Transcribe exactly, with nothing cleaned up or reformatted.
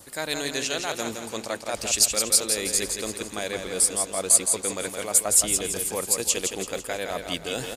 pe care noi deja le avem contractate și sperăm să le executăm cât mai repede, să nu apară sincope, mă refer la stațiile de forță, cele cu încărcare rapidă.